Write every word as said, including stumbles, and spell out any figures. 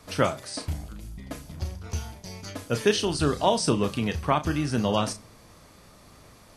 trucks. Officials are also looking at properties in the Los